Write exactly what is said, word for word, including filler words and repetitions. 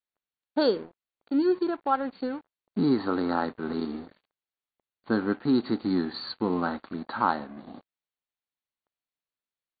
Hey, can you heat up water too? Easily, I believe. The repeated use will likely tire me.